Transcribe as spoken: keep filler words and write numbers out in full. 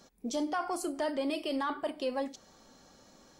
जनता को सुविधा देने के नाम पर केवल